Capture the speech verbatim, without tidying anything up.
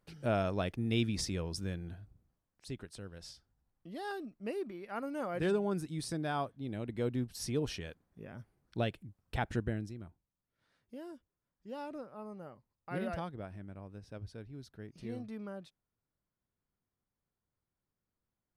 uh, like Navy SEALs than Secret Service. Yeah, maybe. I don't know. I They're just... the ones that you send out, you know, to go do SEAL shit. Yeah. Like capture Baron Zemo. Yeah. Yeah, I don't I don't know. We I didn't I, talk about him at all this episode. He was great, too. He didn't do much.